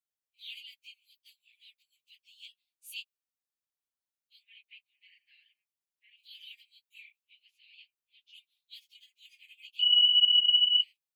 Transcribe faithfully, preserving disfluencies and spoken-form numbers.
மாநிலத்தின் மொத்த உள்நாட்டு உற்பத்தியில் சி பங்களிப்பை கொண்டிருந்தாலும் பெரும்பாலான மக்கள் விவசாயம் மற்றும் அது தொடர்பான நடவடிக்கை